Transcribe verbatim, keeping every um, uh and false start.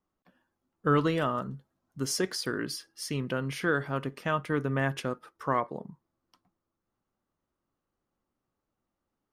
Early on, the Sixers seemed unsure how to counter the matchup problem.